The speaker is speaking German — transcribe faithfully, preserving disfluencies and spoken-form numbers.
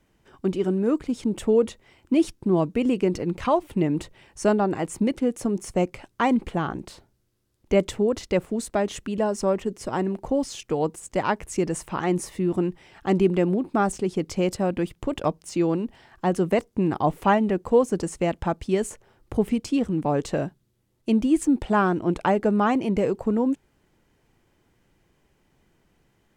und ihren möglichen Tod nicht nur billigend in Kauf nimmt, sondern als Mittel zum Zweck einplant. Der Tod der Fußballspieler sollte zu einem Kurssturz der Aktie des Vereins führen, an dem der mutmaßliche Täter durch Put-Optionen, also Wetten auf fallende Kurse des Wertpapiers, profitieren wollte. In diesem Plan und allgemein in der Ökonomie